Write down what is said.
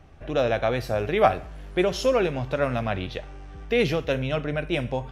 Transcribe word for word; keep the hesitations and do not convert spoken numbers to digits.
altura de la cabeza del rival, pero solo le mostraron la amarilla. Tello terminó el primer tiempo